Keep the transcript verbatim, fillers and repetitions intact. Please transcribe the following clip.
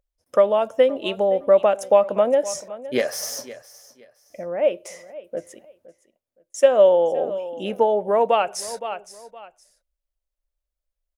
prologue thing, Evil Robots Walk Among Us? Yes. Yes. Yes. All right. Let's see. So, Evil Robots.